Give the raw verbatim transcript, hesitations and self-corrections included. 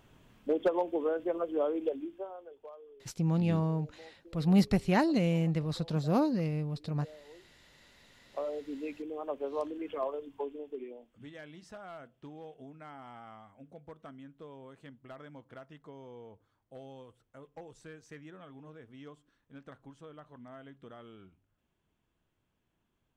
mucha concurrencia en la ciudad de Villa Elisa, en el cual... Testimonio pues muy especial de, de vosotros dos, de vuestro matrimonio. Para decidir quiénes van a ser los administradores del próximo periodo. Villa Elisa tuvo una un comportamiento ejemplar democrático o, o se, se dieron algunos desvíos en el transcurso de la jornada electoral.